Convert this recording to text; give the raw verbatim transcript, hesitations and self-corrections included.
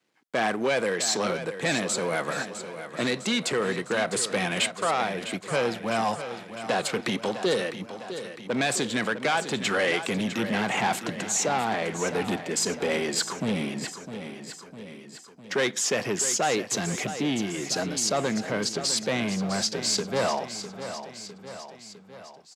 Bad weather slowed the pinnace, however, and a detour to grab a Spanish prize because, well, that's what people did. The message never got to Drake, and he did not have to decide whether to disobey his queen. Drake set his sights on Cadiz, on the southern coast of Spain, west of Seville.